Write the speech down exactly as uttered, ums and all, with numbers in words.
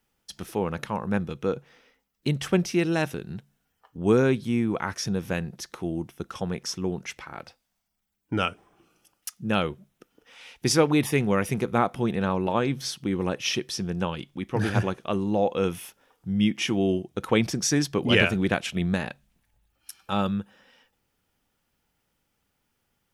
before and I can't remember, but in twenty eleven, were you at an event called the Comics Launchpad? No. No. This is a weird thing where I think at that point in our lives, we were like ships in the night. We probably had like a lot of mutual acquaintances, but I yeah. don't think we'd actually met. Um,